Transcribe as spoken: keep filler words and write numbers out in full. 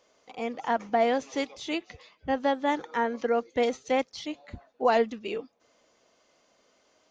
and a biocentric rather than anthropocentric worldview.